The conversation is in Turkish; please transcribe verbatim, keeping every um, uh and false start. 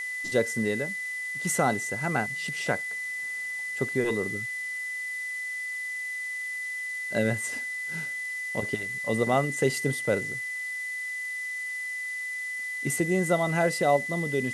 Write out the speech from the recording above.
yapacaksın diyelim. İki salise hemen şipşak. Çok iyi olurdu. Evet. Okey. O zaman seçtim süper hızı. İstediğin zaman her şey altına mı dönüş